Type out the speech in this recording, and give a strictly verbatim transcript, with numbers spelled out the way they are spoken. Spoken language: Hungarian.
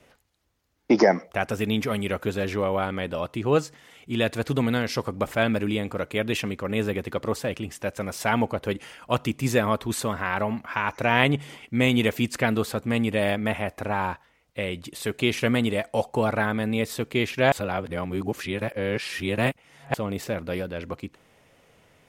Igen. Tehát azért nincs annyira közel Joao Almeida Atihoz, illetve tudom, hogy nagyon sokakban felmerül ilyenkor a kérdés, amikor nézegetik a Pro Cycling Stats-en a számokat, hogy Ati tizenhat huszonhárom hátrány, mennyire fickándozhat, mennyire mehet rá egy szökésre, mennyire akar rámenni egy szökésre. Szalávde a Műgov sírre, sírre, szólni szerdai adásba kit.